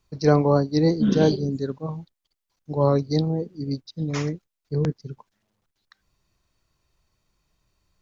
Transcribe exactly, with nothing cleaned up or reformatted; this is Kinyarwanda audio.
kugira ngo hagire ibyagenderwaho ngo hagenwe ibikenewe byihutirwa